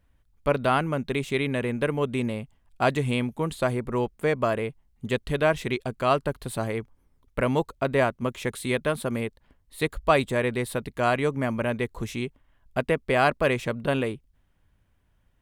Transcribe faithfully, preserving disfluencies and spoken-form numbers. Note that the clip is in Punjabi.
ਪ੍ਰਧਾਨ ਮੰਤਰੀ ਸ਼੍ਰੀ ਨਰੇਂਦਰ ਮੋਦੀ ਨੇ ਅੱਜ ਹੇਮਕੁੰਟ ਸਾਹਿਬ ਰੋਪਵੇਅ ਬਾਰੇ ਜਥੇਦਾਰ ਸ਼੍ਰੀ ਅਕਾਲ ਤਖ਼ਤ ਸਾਹਿਬ, ਪ੍ਰਮੁੱਖ ਅਧਿਆਤਮਕ ਸ਼ਖ਼ਸੀਅਤਾਂ ਸਮੇਤ ਸਿੱਖ ਭਾਈਚਾਰੇ ਦੇ ਸਤਿਕਾਰਯੋਗ ਮੈਂਬਰਾਂ ਦੇ ਖੁਸ਼ੀ ਅਤੇ ਪਿਆਰ ਭਰੇ ਸ਼ਬਦਾਂ ਲਈ